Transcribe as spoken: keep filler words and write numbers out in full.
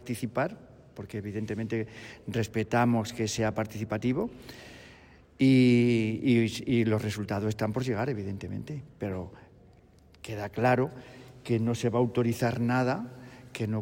participar, porque evidentemente respetamos que sea participativo y, y, y los resultados están por llegar, evidentemente, pero queda claro que no se va a autorizar nada que no